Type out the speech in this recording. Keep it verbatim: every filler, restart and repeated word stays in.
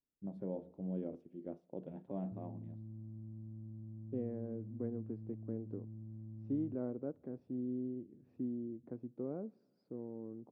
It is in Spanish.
No sé vos cómo diversificás o tenés todo en Estados Unidos. Eh, bueno, pues te cuento. Sí, la verdad, casi, sí, casi todas son